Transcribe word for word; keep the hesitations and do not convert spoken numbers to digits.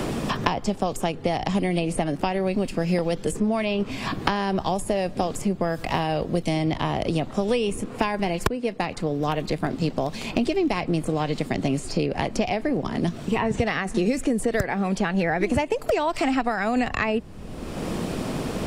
Uh, to folks like the one hundred eighty-seventh Fighter Wing, which we're here with this morning. Um, also, folks who work uh, within, uh, you know, police, fire medics. We give back to a lot of different people, and giving back means a lot of different things to uh, to everyone. Yeah, I was going to ask you, who's considered a hometown hero? Because I think we all kind of have our own idea